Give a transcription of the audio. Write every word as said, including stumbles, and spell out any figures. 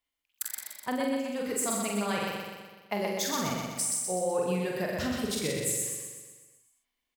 And then if you look at something like electronics, or you look at packaged goods,